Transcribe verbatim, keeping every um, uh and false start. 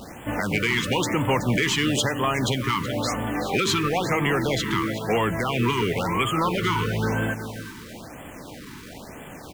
and today's most important issues, headlines, and comments. Listen right on your desktop or download and listen on the go.